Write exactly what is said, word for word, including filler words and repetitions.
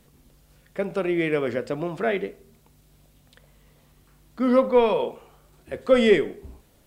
Canto arrivi a baixar a Montfraire. Que sóc? Ecco io.